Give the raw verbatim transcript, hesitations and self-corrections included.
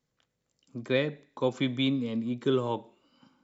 Grab Coffee Bean and Eaglehawk